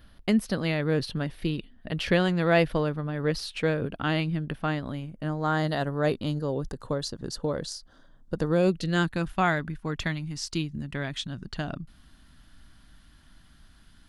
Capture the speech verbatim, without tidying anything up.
Instantly I rose to my feet, and trailing the rifle over my wrist strode, eyeing him defiantly, in a line at a right angle with the course of his horse. But the rogue did not go far before turning his steed in the direction of the tub.